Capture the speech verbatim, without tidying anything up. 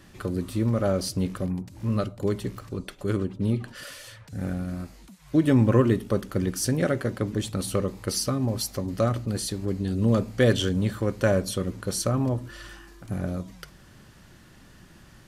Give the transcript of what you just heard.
Владимира с ником Наркотик. Вот такой вот ник. Будем ролить под коллекционера, как обычно, сорок косамов, стандартно сегодня. Ну, опять же, не хватает сорок косамов.